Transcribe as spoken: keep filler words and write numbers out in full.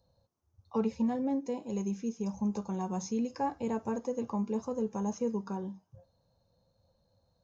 Originalmente, el edificio junto con la basílica era parte del complejo del Palacio Ducal.